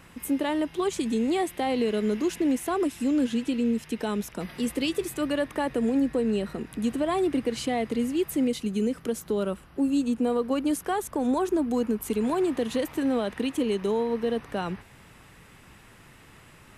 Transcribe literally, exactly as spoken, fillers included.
На центральной площади не оставили равнодушными самых юных жителей Нефтекамска. И строительство городка тому не помеха. Детвора не прекращает резвиться меж ледяных просторов. Увидеть новогоднюю сказку можно будет на церемонии торжественного открытия ледового городка.